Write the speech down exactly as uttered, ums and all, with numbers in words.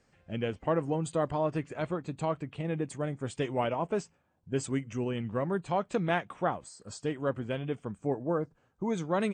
And as part of Lone Star Politics' effort to talk to candidates running for statewide office, this week Julian Grummer talked to Matt Krause, a state representative from Fort Worth, who is running